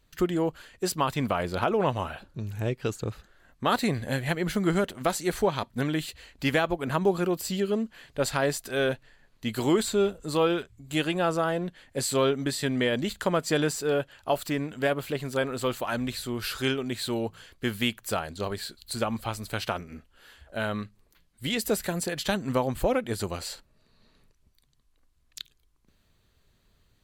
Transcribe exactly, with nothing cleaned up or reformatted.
Studio ist Martin Weise. Hallo nochmal. Hey Christoph. Martin, wir haben eben schon gehört, was ihr vorhabt, nämlich die Werbung in Hamburg reduzieren. Das heißt, die Größe soll geringer sein, es soll ein bisschen mehr Nicht-Kommerzielles auf den Werbeflächen sein und es soll vor allem nicht so schrill und nicht so bewegt sein. So habe ich es zusammenfassend verstanden. Ähm, wie ist das Ganze entstanden? Warum fordert ihr sowas?